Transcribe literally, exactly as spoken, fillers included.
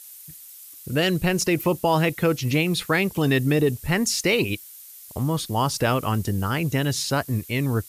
Then Penn State football head coach James Franklin admitted Penn State almost lost out on Denai Dennis Sutton in recruiting.